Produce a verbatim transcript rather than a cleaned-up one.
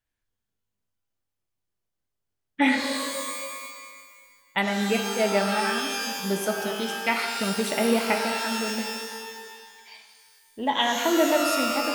انا نجحت يا جماعه. بالظبط، مفيش كحك، مفيش اي حاجه، الحمد لله. لا انا الحمد لله، بصي، نجحت